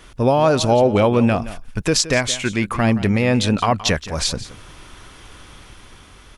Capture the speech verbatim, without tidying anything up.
The law is all well enough, but this dastardly crime demands an object lesson.